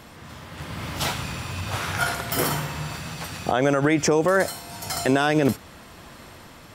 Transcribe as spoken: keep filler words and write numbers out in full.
I'm going to reach over and now I'm going to